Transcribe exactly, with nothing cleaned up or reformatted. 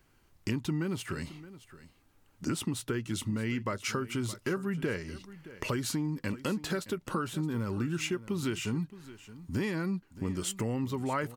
into ministry. This mistake is made by churches every day, placing an untested person in a leadership position. Then, when the storms of life